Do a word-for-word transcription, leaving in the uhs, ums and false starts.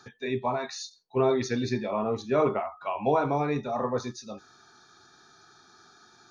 et ei paneks kunagi selliseid jalanõusid jalga. Ka moemaalid arvasid seda